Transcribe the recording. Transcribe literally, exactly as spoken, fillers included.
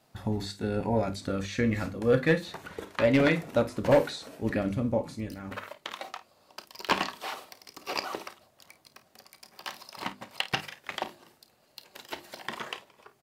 holster, all that stuff, showing you how to work it. But anyway, that's the box. We'll go into unboxing it now.